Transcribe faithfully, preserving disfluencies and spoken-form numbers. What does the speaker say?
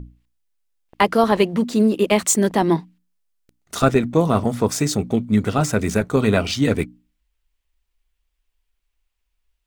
Accords avec Booking et Hertz notamment. Travelport a renforcé son contenu grâce à des accords élargis avec